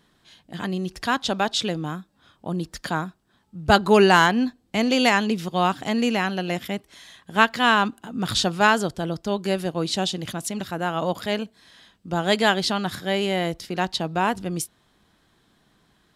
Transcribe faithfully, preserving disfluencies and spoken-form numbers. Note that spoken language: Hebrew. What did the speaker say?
אני נתקעת שבת שלמה, או נתקע, בגולן, אין לי לאן לברוח, אין לי לאן ללכת, רק המחשבה הזאת על אותו גבר או אישה שנכנסים לחדר האוכל, ברגע הראשון אחרי uh, תפילת שבת, ומס...